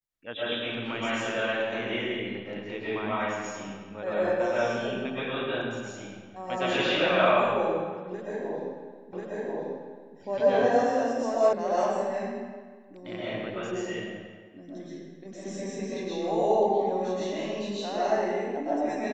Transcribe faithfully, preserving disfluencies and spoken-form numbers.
Acho que tem mais ansiedade de querer, né, ter mais, assim, mas É, pra mim não pegou tanto, assim. Mas eu Ah, achei pra mim legal. pegou. Pra mim pegou. Pra mim pegou. Fora até as, as histórias por trás, né? É, Do, pode ser. né, que incendiou, morreu gente, e tal, e aí dá mais medo.